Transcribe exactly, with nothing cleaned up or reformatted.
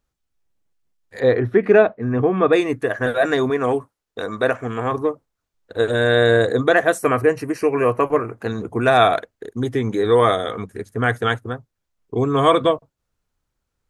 آه، الفكره ان هم باين الت- احنا بقالنا يومين اهو، يعني امبارح والنهارده. آه، امبارح اصلا ما كانش فيه شغل يعتبر، كان كلها ميتنج اللي هو اجتماع اجتماع اجتماع. والنهارده